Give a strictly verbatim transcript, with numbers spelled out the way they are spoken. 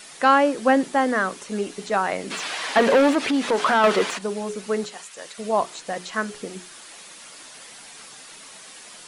Guy went then out to meet the giant, and all the people crowded to the walls of Winchester to watch their champion.